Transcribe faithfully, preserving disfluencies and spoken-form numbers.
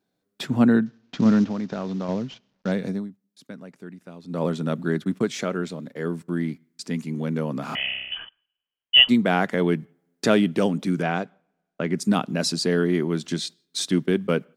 two hundred, two hundred twenty thousand dollars, right? I think we spent like thirty thousand dollars in upgrades. We put shutters on every stinking window in the house. Looking back, I would tell you don't do that. Like, it's not necessary. It was just stupid, but